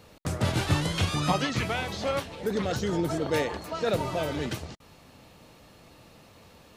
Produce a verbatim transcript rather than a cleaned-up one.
Are these your bags, sir? Look at my shoes and look at my bag. Shut up and follow me.